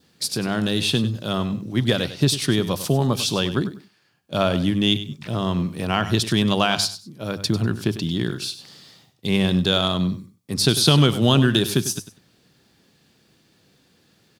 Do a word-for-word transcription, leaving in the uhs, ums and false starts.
In our nation, um, we've got a history of a form of slavery, uh, unique um, in our history in the last uh, two hundred fifty years. And um, and so some have wondered if it's